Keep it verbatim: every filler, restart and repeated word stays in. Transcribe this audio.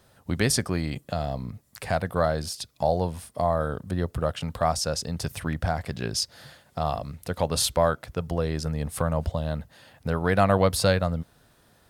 we basically um, categorized all of our video production process into three packages. Um, they're called the Spark, the Blaze, and the Inferno plan. And they're right on our website on the